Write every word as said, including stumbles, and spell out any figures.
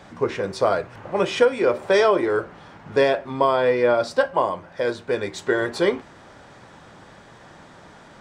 push inside. I want to show you a failure that my uh, stepmom has been experiencing.